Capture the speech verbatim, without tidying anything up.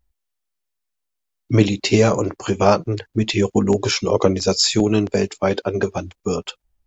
Militär und privaten meteorologischen Organisationen weltweit angewandt wird.